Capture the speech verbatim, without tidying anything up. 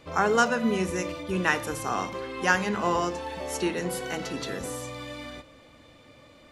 Our love of music unites us all, young and old, students and teachers.